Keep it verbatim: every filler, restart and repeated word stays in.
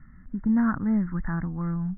You cannot live without a world.